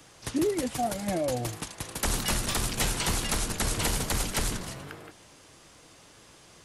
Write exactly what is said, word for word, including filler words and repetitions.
Figa essa meu.